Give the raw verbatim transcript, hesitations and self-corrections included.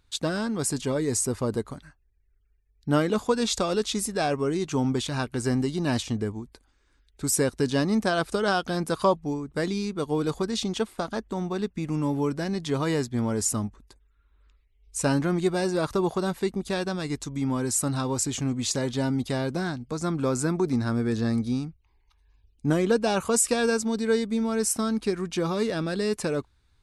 داشتن واسه جای استفاده کنن. نایلا خودش تا حالا چیزی درباره جنبش حق زندگی نشنیده بود. تو سقط جنین طرفدار حق انتخاب بود، ولی به قول خودش اینجا فقط دنبال بیرون آوردن جهای از بیمارستان بود. سندرا میگه بعضی وقتا با خودم فکر میکردم اگه تو بیمارستان حواسشون رو بیشتر جمع میکردن بازم لازم بود این همه بجنگیم. نایلا درخواست کرد از مدیرای بیمارستان که رو جاهای عمل تراک